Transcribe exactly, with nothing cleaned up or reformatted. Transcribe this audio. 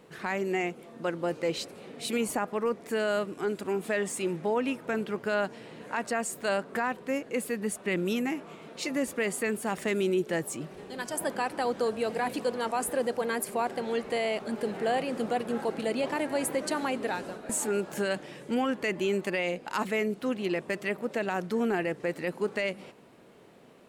haine bărbătești și mi s-a părut într-un fel simbolic, pentru că această carte este despre mine și despre esența feminității. În această carte autobiografică dumneavoastră depănați foarte multe întâmplări, întâmplări din copilărie. Care vă este cea mai dragă? Sunt multe dintre aventurile petrecute la Dunăre, petrecute